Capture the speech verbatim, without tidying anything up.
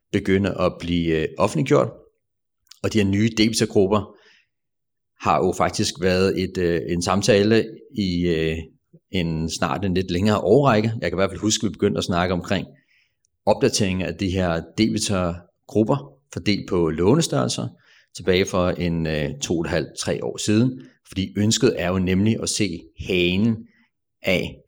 begynde at blive offentliggjort. Og de her nye debitorgrupper har jo faktisk været et, en samtale i en snart en lidt længere årrække. Jeg kan i hvert fald huske, at vi begyndte at snakke omkring opdatering af de her debitorgrupper fordelt på lånestørrelser tilbage for en to og et halvt, tre år siden. Fordi ønsket er jo nemlig at se hagen af